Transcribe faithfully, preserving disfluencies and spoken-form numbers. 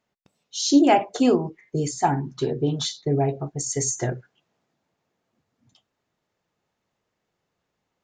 She had killed their son to avenge the rape of his sister.